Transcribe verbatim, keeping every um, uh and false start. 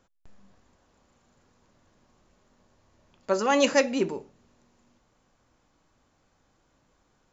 позвони хабибу